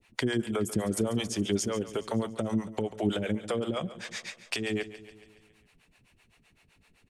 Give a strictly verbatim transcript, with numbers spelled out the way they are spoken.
que los temas de domicilio se ha vuelto como tan popular en todo lado que